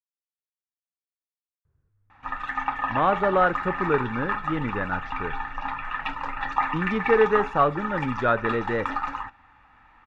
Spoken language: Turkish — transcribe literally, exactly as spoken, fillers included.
Mağazalar kapılarını yeniden açtı. İngiltere'de salgınla mücadelede